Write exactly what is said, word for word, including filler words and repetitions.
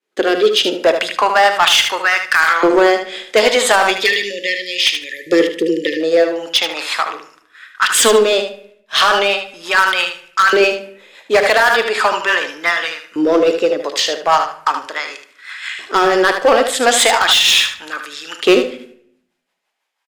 tradiční Pepíkové, Vaškové, Karlové tehdy záviděli modernějším Robertům, Danielům či Michalům. A co my, Hany, Jany,Any, jak rádi bychom byli Nelly, Moniky nebo třeba Andrej. Ale nakonec jsme si až na výjimky